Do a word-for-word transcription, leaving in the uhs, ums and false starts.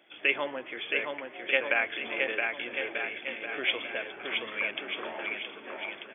Stay home with your sick. Stay home with your get vaccinated. Get vaccinated. Get vaccinated. Crucial steps. Crucial steps. Crucial steps.